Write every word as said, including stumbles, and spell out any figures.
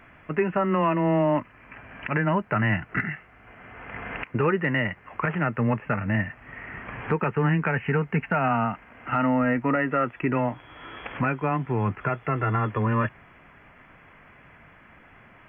おてんさんのあのあれ治ったね。道理でね、おかしいなと思ってたらね、どっかその辺から拾ってきたあのエコライザー付きのマイクアンプを使ったんだなと思いました。